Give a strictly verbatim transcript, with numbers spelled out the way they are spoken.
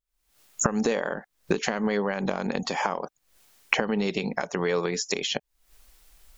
From there, the tramway ran down into Howth, terminating at the railway station.